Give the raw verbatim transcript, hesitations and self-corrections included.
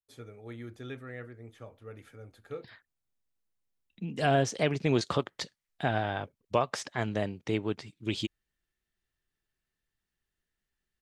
for them, or you were delivering everything chopped, ready for them to cook? Uh, everything was cooked, uh, boxed, and then they would reheat.